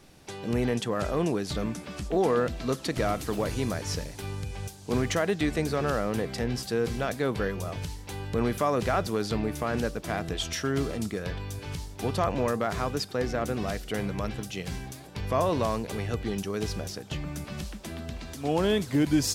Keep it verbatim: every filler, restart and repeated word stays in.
and lean into our own wisdom, or look to God for what He might say. When we try to do things on our own, it tends to not go very well. When we follow God's wisdom, we find that the path is true and good. We'll talk more about how this plays out in life during the month of June. Follow along, and we hope you enjoy this message. Good morning. Good to